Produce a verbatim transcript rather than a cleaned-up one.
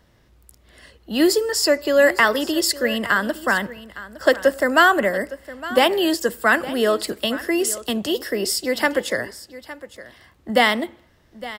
Using the circular L E D screen on the front, click the thermometer, then use the front wheel to increase and decrease your temperature. Then,